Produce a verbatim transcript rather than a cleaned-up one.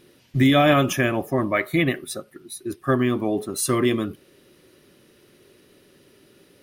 The ion channel formed by kainate receptors is permeable to sodium and